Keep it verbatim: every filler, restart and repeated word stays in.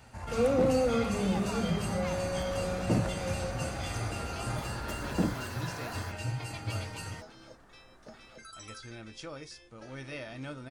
I guess we didn't have a choice, but we're there. I know the